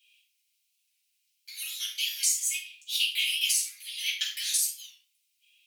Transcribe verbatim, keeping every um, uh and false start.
মোৰ সন্দেহ হৈছে যে শীঘ্ৰেই এই চোৰমূল্যই আকাশ চুব।